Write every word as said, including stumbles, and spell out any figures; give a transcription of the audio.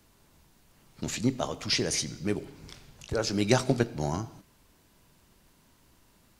On finit par toucher la cible. Mais bon, là je m'égare complètement. Hein.